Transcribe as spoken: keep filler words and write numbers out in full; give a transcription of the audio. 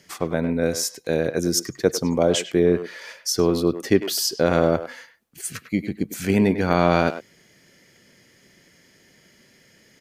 verwendest. Äh, also es gibt ja zum Beispiel so, so Tipps, äh, f- weniger